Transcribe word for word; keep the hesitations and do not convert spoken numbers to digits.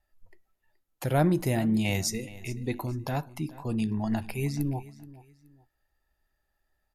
Tramite Agnese ebbe contatti con il monachesimo.